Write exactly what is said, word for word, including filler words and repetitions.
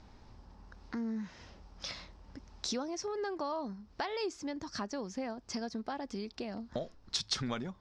음, 기왕에 소문난 거 빨래 있으면 더 가져오세요. 제가 좀 빨아드릴게요. 어? 저, 정말요?